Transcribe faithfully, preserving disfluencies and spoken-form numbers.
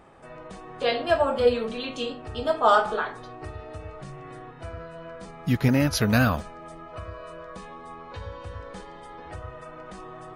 Tell me about their utility in a power plant. You can answer now.